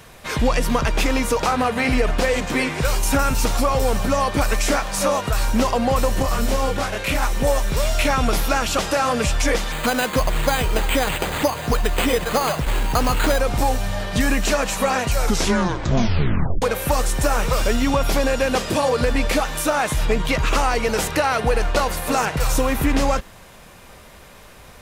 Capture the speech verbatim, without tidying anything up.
What is my Achilles, or am I really a baby? Time to grow and blow up at the trap top. Not a model, but I know about the catwalk. Cameras flash up down the strip, and I gotta thank the cash to fuck with the kid, huh? Am I credible? You the judge, right? Cause you where the fuck's die, and you ain't thinner than a pole. Let me cut ties and get high in the sky where the doves fly. So if you knew I